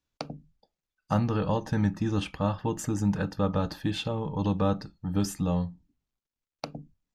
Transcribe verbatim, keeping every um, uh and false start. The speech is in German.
Andere Orte mit dieser Sprachwurzel sind etwa Bad Fischau oder Bad Vöslau.